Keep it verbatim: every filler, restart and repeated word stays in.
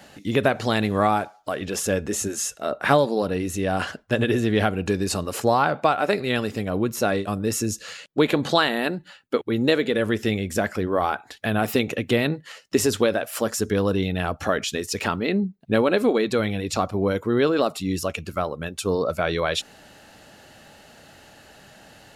You get that planning right, like you just said, this is a hell of a lot easier than it is if you're having to do this on the fly. But I think the only thing I would say on this is we can plan, but we never get everything exactly right. And I think, again, this is where that flexibility in our approach needs to come in. You know, whenever we're doing any type of work, we really love to use like a developmental evaluation.